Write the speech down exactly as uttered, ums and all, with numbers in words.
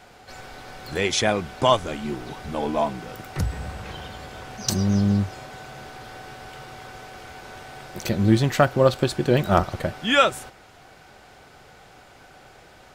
They shall bother you no longer. Mm. Okay, I'm losing track of what I'm supposed to be doing. Ah, okay. Yes!